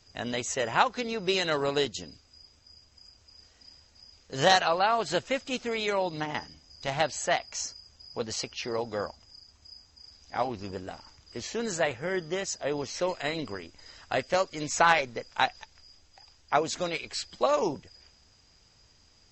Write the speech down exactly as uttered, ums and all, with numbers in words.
And they said, how can you be in a religion that allows a fifty-three-year-old man to have sex with a six-year-old girl? A'udhu billah. As soon as I heard this, I was so angry. I felt inside that I, I was going to explode.